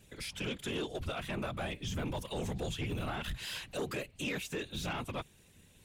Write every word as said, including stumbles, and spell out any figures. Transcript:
structureel op de agenda bij Zwembad Overbos hier in Den Haag. Elke eerste zaterdag